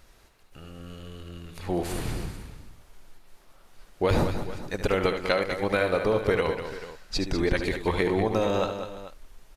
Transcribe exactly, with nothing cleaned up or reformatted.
Mm, uf. Bueno, dentro de lo que cabe ninguna de las dos, pero si tuviera que escoger una,